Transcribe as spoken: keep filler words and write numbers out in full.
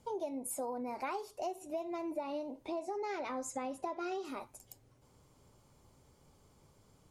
Schengenzone reicht es, wenn man seinen Personalausweis dabei hat.